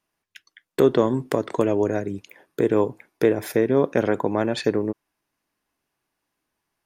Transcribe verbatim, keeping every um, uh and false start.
Tothom pot col·laborar-hi, però per a fer-ho es recomana ser un usuari.